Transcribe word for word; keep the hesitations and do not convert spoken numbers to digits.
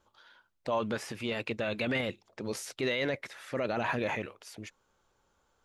تقعد بس فيها كده جمال، تبص كده عينك تتفرج على حاجة حلوة بس مش